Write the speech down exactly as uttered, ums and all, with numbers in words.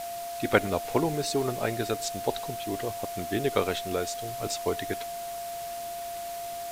Die bei den Apollo-Missionen eingesetzten Bordcomputer hatten weniger Rechenleistung als heutige.